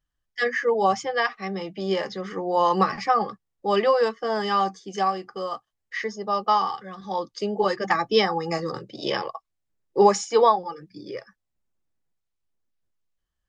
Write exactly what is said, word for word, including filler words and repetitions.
但是我现在还没毕业，就是我马上了，我六月份要提交一个实习报告，然后经过一个答辩，我应该就能毕业了。我希望我能毕业。